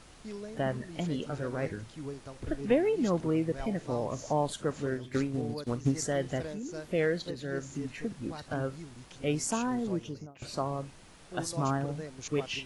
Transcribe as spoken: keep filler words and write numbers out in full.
than any other writer. Put very nobly the pinnacle of all Scribbler's dreams when he said that human affairs deserve the tribute of a sigh which is not a sob, a smile which